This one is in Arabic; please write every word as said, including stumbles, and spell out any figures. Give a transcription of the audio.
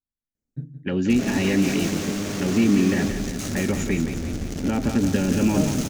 لو زهق هيعمل ايه بالظبط؟ لو زهق من اللعبة هيروح فين؟ ده اعتقد ده, ده موضوع